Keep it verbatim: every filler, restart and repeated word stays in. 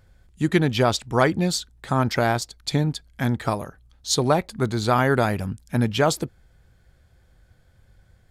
You can adjust brightness, contrast, tint, and color. Select the desired item and adjust the